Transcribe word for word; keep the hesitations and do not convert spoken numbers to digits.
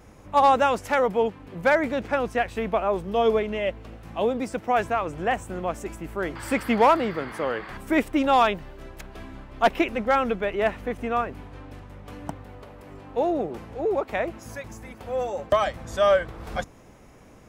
Oh, that was terrible. Very good penalty actually, but that was nowhere near. I wouldn't be surprised that was less than my sixty-three. sixty-one even, sorry. fifty-nine. I kicked the ground a bit, yeah, fifty-nine. Oh, oh, okay. sixty-four. Right, so I